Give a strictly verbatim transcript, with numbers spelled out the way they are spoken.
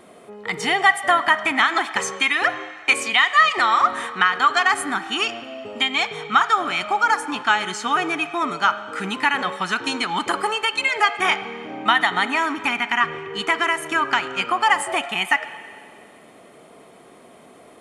じゅうがつとおかって何の日か知ってる？え、知らないの？窓ガラスの日でね、窓をエコガラスに変える省エネリフォームが国からの補助金でお得にできるんだって。まだ間に合うみたいだから、板ガラス協会エコガラスで検索。